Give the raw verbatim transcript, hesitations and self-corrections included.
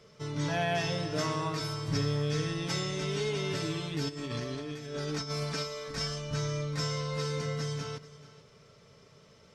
made of tears.